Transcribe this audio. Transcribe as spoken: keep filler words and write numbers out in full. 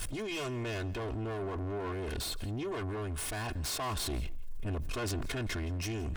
You young men don't know what war is, and you are growing fat and saucy in a pleasant country in June.